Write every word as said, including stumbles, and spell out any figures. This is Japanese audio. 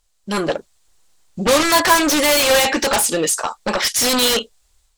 なんだろう。どんな感じで予約とかするんですか？なんか普通に